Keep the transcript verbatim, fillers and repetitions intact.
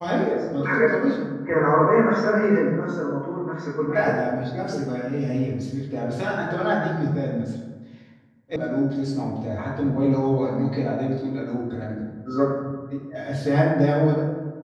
كويس، ما تكون حاجات طبيعي. كان العربيه نفسها هي نفس الموتور نفس كل لا حاجه. لا مش نفس بقى، هي هي بس في بتاع. بس انا، طب انا هديك مثال مثلا، الو بتسمع وبتاع، حتى الموبايل هو نوكيا العاديه بتقول الو والكلام ده. بالظبط. السهام ده هو ده.